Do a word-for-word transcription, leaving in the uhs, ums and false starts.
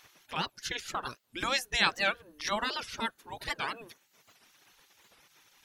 Club শিষ্যরা Luis দিয়াজের জোরালো shot রুখে দেন।